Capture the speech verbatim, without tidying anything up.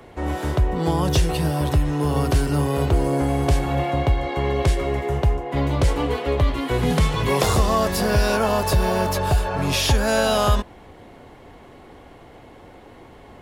ما چه کردیم با دلامون، با خاطراتت میشه